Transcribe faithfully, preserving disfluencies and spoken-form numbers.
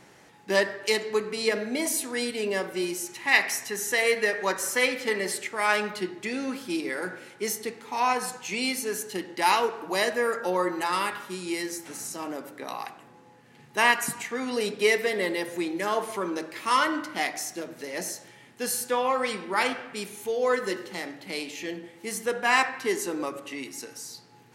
that it would be a misreading of these texts to say that what Satan is trying to do here is to cause Jesus to doubt whether or not he is the Son of God. That's truly given, and if we know from the context of this, the story right before the temptation is the baptism of Jesus.